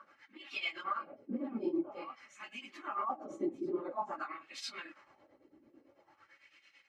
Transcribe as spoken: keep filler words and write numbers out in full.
Mi chiedo, ma veramente, addirittura una volta ho sentito una cosa da una persona